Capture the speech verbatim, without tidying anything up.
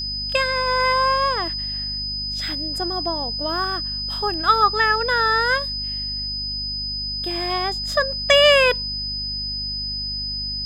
แกฉันจะมาบอกว่าผลออกแล้วนะแกฉันติด